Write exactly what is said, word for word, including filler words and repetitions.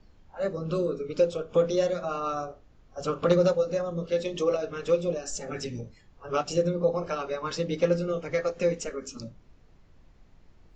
আরে বন্ধু, তুমি তো চটপটি আর আহ, চটপটি কথা বলতে আমার মুখে হচ্ছে জল আস- মানে জল চলে আসছে আমার জিভে। আমি ভাবছি যে তুমি কখন খাওয়াবে, আমার সেই বিকেলের জন্য অপেক্ষা করতে ইচ্ছা করছে না।